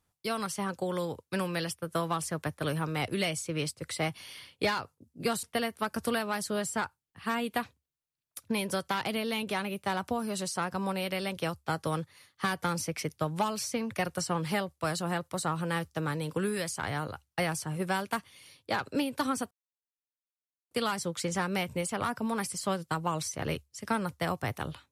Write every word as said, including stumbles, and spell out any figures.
Joonas, sehän kuuluu minun mielestä tuo valssiopettelu ihan meidän yleissivistykseen. Ja jos telet vaikka tulevaisuudessa häitä, niin tota, edelleenkin ainakin täällä pohjoisessa aika moni edelleenkin ottaa tuon häätanssiksi tuon valssin. Kerta se on helppo ja se on helppo saada näyttämään niin kuin lyhyessä ajassa hyvältä. Ja mihin tahansa tilaisuuksiin sä meet, niin siellä aika monesti soitetaan valssia, eli se kannattaa opetella.